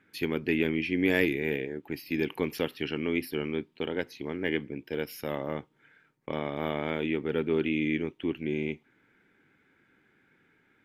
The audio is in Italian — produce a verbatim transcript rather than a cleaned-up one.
insieme a degli amici miei e questi del consorzio ci hanno visto e ci hanno detto ragazzi, ma non è che vi interessa fa- gli operatori notturni